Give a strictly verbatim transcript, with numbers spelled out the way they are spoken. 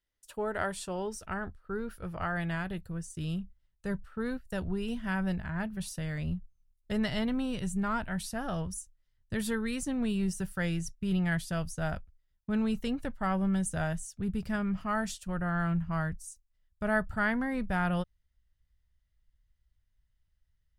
toward our souls aren't proof of our inadequacy. They're proof that we have an adversary, and the enemy is not ourselves. There's a reason we use the phrase beating ourselves up. When we think the problem is us, we become harsh toward our own hearts. But our primary battle